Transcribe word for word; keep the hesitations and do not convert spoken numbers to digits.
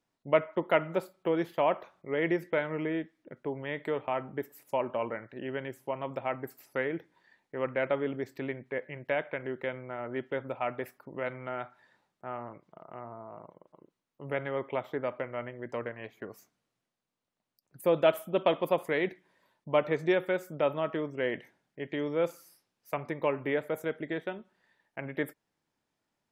But to cut the story short, RAID is primarily to make your hard disks fault tolerant. Even if one of the hard disks failed, your data will be still in intact, and you can uh, replace the hard disk when uh, uh, uh, when your cluster is up and running without any issues. So that's the purpose of RAID. But H D F S does not use RAID. It uses something called D F S replication, and it is